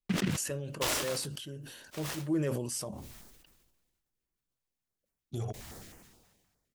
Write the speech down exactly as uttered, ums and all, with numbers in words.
sendo um processo que contribui na evolução.